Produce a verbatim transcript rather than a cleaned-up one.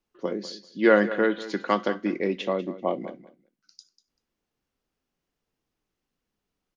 place, you are encouraged to contact the H R department.